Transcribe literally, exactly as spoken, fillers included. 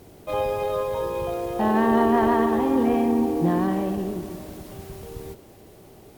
Silent night.